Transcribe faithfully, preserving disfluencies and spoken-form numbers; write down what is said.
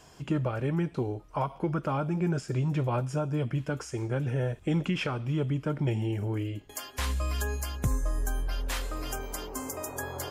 के बारे में तो आपको बता देंगे नसरीन जवादजादे अभी तक सिंगल हैं, इनकी शादी अभी तक नहीं हुई।